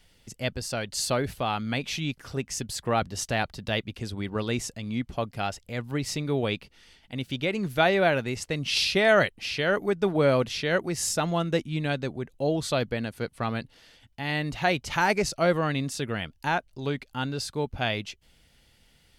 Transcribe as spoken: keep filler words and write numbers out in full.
episode so far. Make sure you click subscribe to stay up to date because we release a new podcast every single week. And if you're getting value out of this, then share it. Share it with the world. Share it with someone that you know that would also benefit from it. And hey, tag us over on Instagram at Luke underscore Page.